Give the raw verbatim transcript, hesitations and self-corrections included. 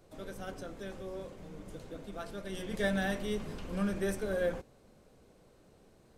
के साथ चलते हैं तो जबकि भाजपा का ये भी कहना है कि उन्होंने देश का